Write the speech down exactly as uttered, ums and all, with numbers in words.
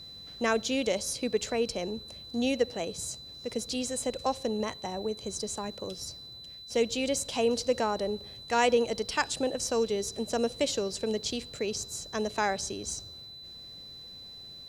Now Judas, who betrayed him, knew the place, because Jesus had often met there with his disciples. So Judas came to the garden, guiding a detachment of soldiers and some officials from the chief priests and the Pharisees.